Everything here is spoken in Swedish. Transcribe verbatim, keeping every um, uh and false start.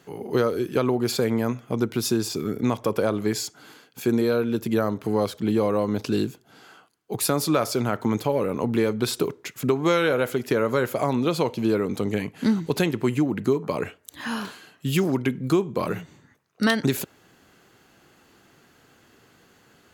Och jag, jag låg i sängen, hade precis nattat Elvis. Funderade lite grann på vad jag skulle göra av mitt liv. Och sen så läste jag den här kommentaren och blev bestört. För då började jag reflektera, vad är det för andra saker vi gör runt omkring? Mm. Och tänkte på jordgubbar. Jordgubbar. Men... Det